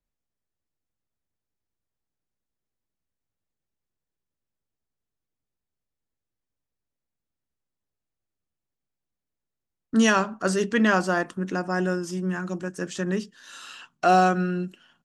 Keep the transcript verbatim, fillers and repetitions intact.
Ja, also ich bin ja seit mittlerweile sieben Jahren komplett selbstständig. Ähm,